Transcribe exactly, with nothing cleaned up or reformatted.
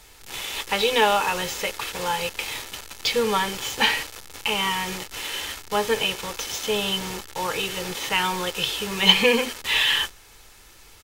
As you know, I was sick for like two months and wasn't able to sing or even sound like a human.